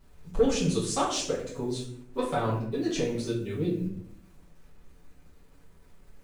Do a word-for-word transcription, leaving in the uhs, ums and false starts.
Portions of such spectacles were found in the chambers of New Inn.